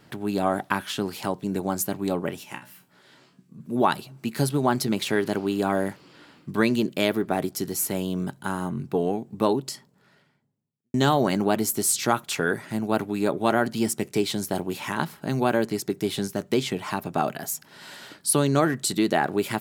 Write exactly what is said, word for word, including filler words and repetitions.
we are actually helping the ones that we already have. Why? Because we want to make sure that we are bringing everybody to the same um, bo- boat, knowing what is the structure and what we are, what are the expectations that we have and what are the expectations that they should have about us. So in order to do that, we have